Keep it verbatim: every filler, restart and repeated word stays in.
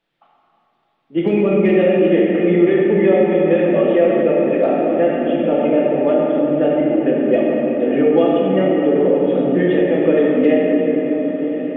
미국 관계자는 이제 석유를 소유하고 있는 러시아 부자들과 지난 이십사 시간 동안 전단지 보냈으며 연료와 식량 부족으로 전술 재평가를 위해